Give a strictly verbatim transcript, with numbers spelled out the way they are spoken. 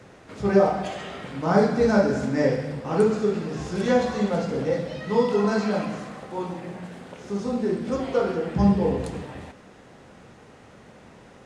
それは巻いてがですね、歩くときにすり足と言いましたよね。脳と同じなんです。こう進んでひょっと歩いてポンと